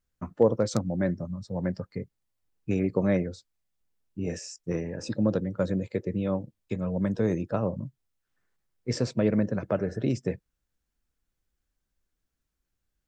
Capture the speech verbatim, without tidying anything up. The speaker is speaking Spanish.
transporta esos momentos, ¿no? Esos momentos que, que viví con ellos. Y este, así como también canciones que he tenido que en algún momento he dedicado, ¿no? Esas mayormente las partes tristes.